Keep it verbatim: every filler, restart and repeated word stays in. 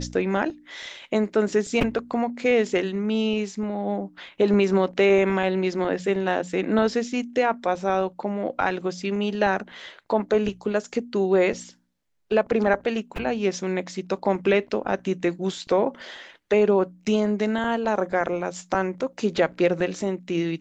estoy mal. Entonces siento como que es el mismo, el mismo tema, el mismo desenlace. No sé si te ha pasado como algo similar con películas que tú ves la primera película y es un éxito completo, a ti te gustó, pero tienden a alargarlas tanto que ya pierde el sentido y